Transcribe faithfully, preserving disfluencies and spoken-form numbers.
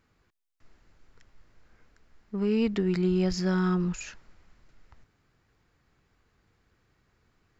выйду ли я замуж